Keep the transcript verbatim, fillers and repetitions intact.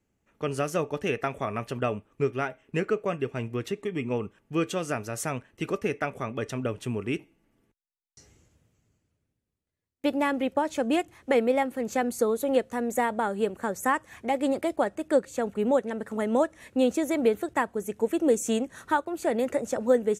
Còn giá dầu có thể tăng khoảng năm trăm đồng. Ngược lại, nếu cơ quan điều hành vừa trích quỹ bình ổn, vừa cho giảm giá xăng thì có thể tăng khoảng bảy trăm đồng trên một lít. Vietnam Report cho biết bảy mươi lăm phần trăm số doanh nghiệp tham gia bảo hiểm khảo sát đã ghi nhận kết quả tích cực trong quý một năm hai không hai mốt, nhưng trước diễn biến phức tạp của dịch Covid mười chín, họ cũng trở nên thận trọng hơn về